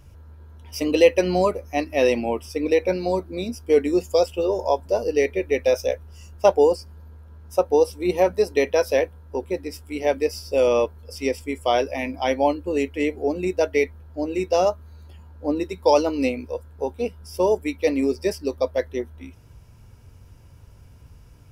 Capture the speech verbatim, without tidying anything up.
Singleton mode and array mode. Singleton mode means produce first row of the related data set. Suppose suppose we have this data set. Okay, this we have this uh, C S V file, and I want to retrieve only the date only the only the column name of. Okay, so we can use this lookup activity.